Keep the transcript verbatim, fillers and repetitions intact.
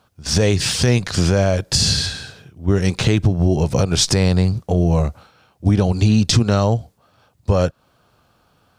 they think that we're incapable of understanding or we don't need to know. But